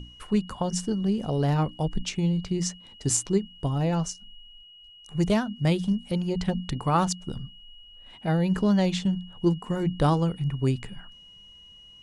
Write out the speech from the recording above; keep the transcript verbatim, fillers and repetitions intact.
If we constantly allow opportunities to slip by us without making any attempt to grasp them, our inclination will grow duller and weaker.